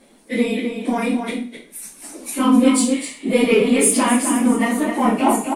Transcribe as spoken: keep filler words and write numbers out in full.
point from which the radius starts known as the point of